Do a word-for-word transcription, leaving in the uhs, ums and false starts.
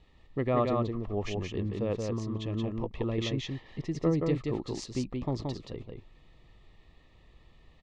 Regarding, Regarding the proportion of inverts among the general population, it is very difficult to speak positively.